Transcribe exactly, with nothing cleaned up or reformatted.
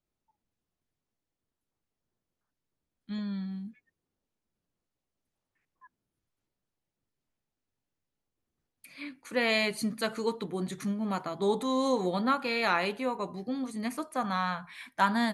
음. 그래. 진짜 그것도 뭔지 궁금하다. 너도 워낙에 아이디어가 무궁무진했었잖아. 나는